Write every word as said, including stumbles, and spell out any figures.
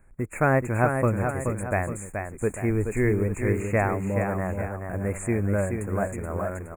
They tried to have fun at his expense, but he withdrew into his shell more than ever, and they soon learned to let him alone.